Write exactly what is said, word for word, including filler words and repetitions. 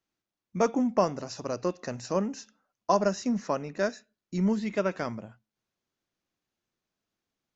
Va compondre sobretot cançons, obres simfòniques i música de cambra.